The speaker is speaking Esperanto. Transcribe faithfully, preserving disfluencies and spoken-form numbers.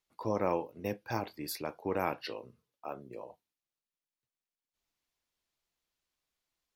Ankoraŭ ne perdis la kuraĝon, Anjo.